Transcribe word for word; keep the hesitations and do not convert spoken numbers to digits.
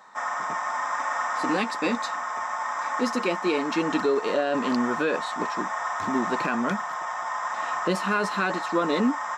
So the next bit is to get the engine to go um, in reverse, which will move the camera. This has had its run in